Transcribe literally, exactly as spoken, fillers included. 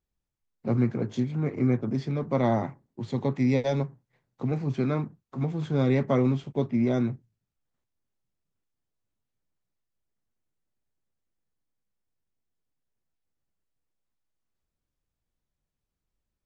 Los microchips me- y me estás diciendo para uso cotidiano. ¿Cómo funcionan, cómo funcionaría para un uso cotidiano?